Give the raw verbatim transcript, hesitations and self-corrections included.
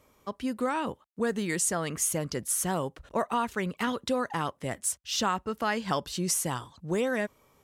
help you grow. Whether you're selling scented soap or offering outdoor outfits, Shopify helps you sell wherever